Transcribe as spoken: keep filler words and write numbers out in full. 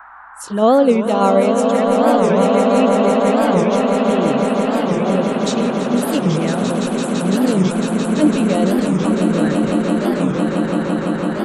Slowly, Darius, and began